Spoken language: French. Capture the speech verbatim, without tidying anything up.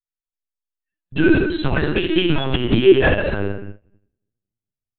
Deux sont respectivement dédiés à